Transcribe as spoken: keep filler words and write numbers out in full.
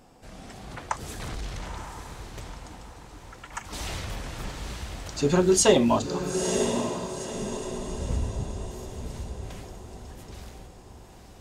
Silfredo il sei è morto.